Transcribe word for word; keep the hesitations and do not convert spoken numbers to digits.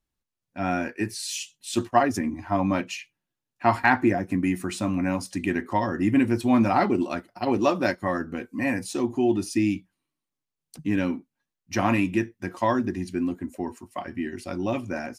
uh, it's surprising how much, how happy I can be for someone else to get a card, even if it's one that I would like. I would love that card, but man, it's so cool to see, you know, Johnny get the card that he's been looking for for five years. I love that.